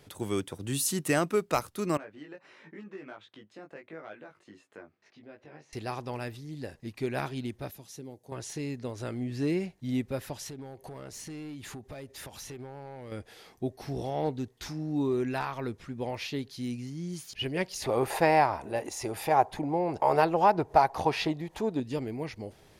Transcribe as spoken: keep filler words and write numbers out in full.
Trouvée autour du site et un peu partout dans la ville, une démarche qui tient à cœur à l'artiste. Ce qui m'intéresse, c'est l'art dans la ville et que l'art, il n'est pas forcément coincé dans un musée, il n'est pas forcément coincé, il ne faut pas être forcément euh, au courant de tout euh, l'art le plus branché qui existe. J'aime bien qu'il soit offert, c'est offert à tout le monde. On a le droit de ne pas accrocher du tout, de dire mais moi je m'en